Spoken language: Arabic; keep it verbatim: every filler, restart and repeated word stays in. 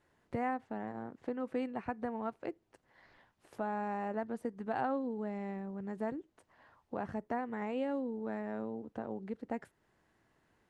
بتاع ففين وفين لحد ما وافقت. فلبست بقى و... ونزلت واخدتها معايا و... وت- وجبت تاكسي.